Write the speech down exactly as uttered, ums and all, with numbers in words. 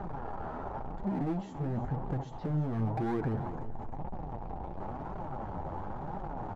Личные предпочтения в горе.